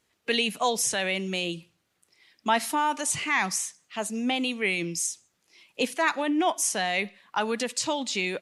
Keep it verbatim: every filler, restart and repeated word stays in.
believe also in me. My Father's house has many rooms. If that were not so, I would have told you